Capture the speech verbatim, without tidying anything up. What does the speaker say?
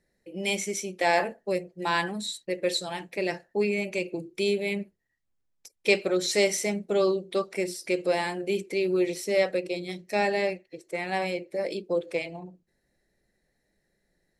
necesitar pues manos de personas que las cuiden, que cultiven, que procesen productos que, s- que puedan distribuirse a pequeña escala, que estén a la venta y por qué no